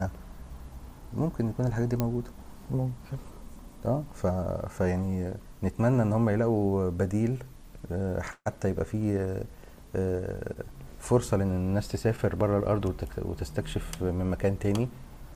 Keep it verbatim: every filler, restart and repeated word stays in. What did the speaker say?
ممكن يكون الحاجات دي موجوده ممكن اه ف... فيعني نتمنى ان هم يلاقوا بديل حتى يبقى فيه فرصه لان الناس تسافر بره الارض وتستكشف من مكان تاني